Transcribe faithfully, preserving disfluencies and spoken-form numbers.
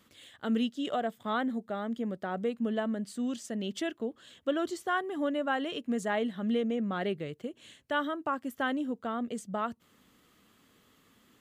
अमरीकी और अफगान हुकाम के मुताबिक मुल्ला मंसूर सनेचर को बलोचिस्तान में होने वाले एक मिसाइल हमले में मारे गए थे। ताहम पाकिस्तानी हुकाम इस बात